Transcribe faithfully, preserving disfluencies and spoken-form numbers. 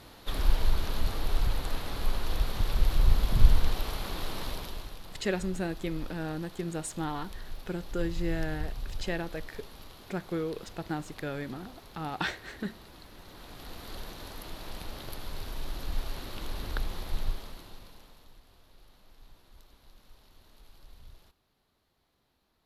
Včera jsem se nad tím, nad tím zasmála, protože včera tak tlakuju s patnáctikilovýma a